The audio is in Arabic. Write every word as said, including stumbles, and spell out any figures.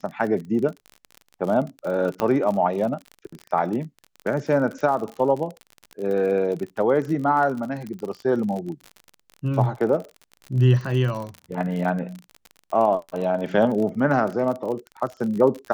حاجه جديده، تمام، آه طريقه معينه في التعليم بحيث هي تساعد الطلبه آه بالتوازي مع المناهج الدراسيه اللي موجوده. صح مم. كده؟ دي حقيقة اه يعني يعني اه يعني فاهم، ومنها زي ما انت قلت تحسن جوده